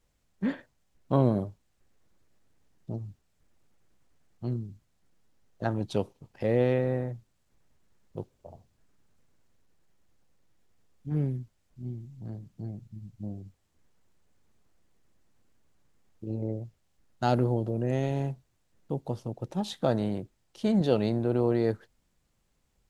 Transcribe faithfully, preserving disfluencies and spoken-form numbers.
うん。うん。うん。ラムチョップ。へえ。そっか。うん。うん。うん。うん。うん。うん。へえ。なるほどね。そっかそっか。確かに、近所のインド料理屋